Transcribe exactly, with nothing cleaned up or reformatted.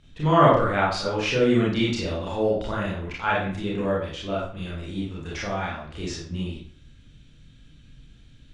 Tomorrow, perhaps, I will show you in detail the whole plan which Ivan Theodorovitch left me on the eve of the trial in case of need.